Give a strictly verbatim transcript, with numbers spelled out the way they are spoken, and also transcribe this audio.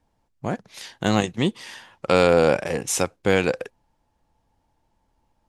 Ouais, un an et demi. Euh, elle s'appelle